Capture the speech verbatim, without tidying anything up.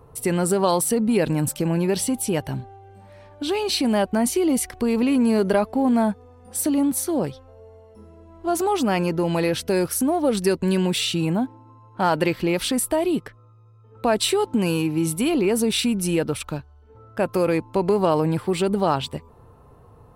назывался Бернинским университетом, женщины относились к появлению дракона с линцой. Возможно, они думали, что их снова ждет не мужчина, а одряхлевший старик, почетный и везде лезущий дедушка, который побывал у них уже дважды.